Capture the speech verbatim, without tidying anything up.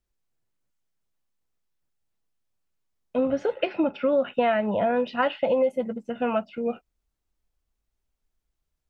انبساط ايه في مطروح؟ يعني انا مش عارفة ايه الناس اللي بتسافر مطروح.